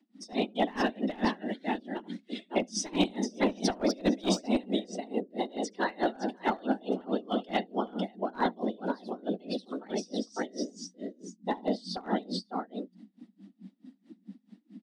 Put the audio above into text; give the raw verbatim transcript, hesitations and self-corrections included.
Say, get out of that, that's wrong. It's sand, it's always going to be sand, be sand, and it's kind of a telling thing when we look at one at what I believe is one of the biggest crisis crisis that is starting, starting.